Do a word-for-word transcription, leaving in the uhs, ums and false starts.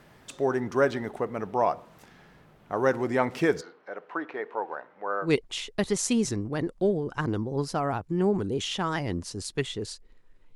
exporting dredging equipment abroad. I read with young kids at a pre-K program where... Which, at a season when all animals are abnormally shy and suspicious,